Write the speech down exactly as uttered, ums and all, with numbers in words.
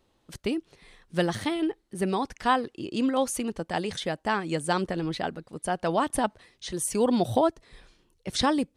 ולכן זה מאוד קל, אם לא עושים את התהליך שאתה יזמת למשל בקבוצת הוואטסאפ של סיור מוחות, אפשר